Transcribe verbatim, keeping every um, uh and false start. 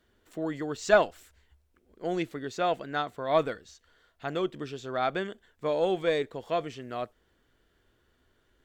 for yourself, only for yourself and not for others. Hanot b'rishus harabim va'oved kol chavish not.